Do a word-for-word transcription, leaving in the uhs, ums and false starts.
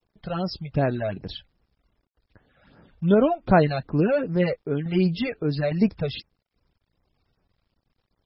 transmitterlerdir. Nöron kaynaklı ve önleyici özellik taşı